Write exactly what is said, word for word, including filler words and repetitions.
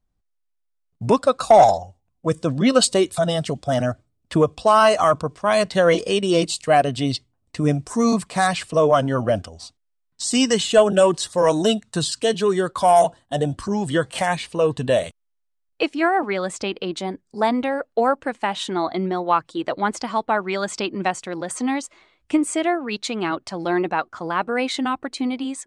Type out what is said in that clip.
Book a call with the Real Estate Financial Planner to apply our proprietary eighty-eight strategies to improve cash flow on your rentals. See the show notes for a link to schedule your call and improve your cash flow today. If you're a real estate agent, lender, or professional in Milwaukee that wants to help our real estate investor listeners, consider reaching out to learn about collaboration opportunities,